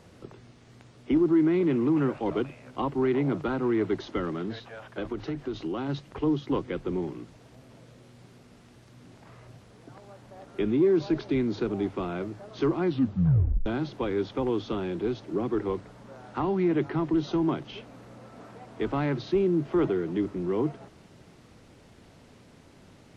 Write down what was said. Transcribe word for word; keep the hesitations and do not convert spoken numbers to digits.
He would remain in lunar orbit, operating a battery of experiments that would take this last close look at the moon. In the year sixteen seventy-five, Sir Isaac Newton asked by his fellow scientist, Robert Hooke, how he had accomplished so much. "If I have seen further," Newton wrote,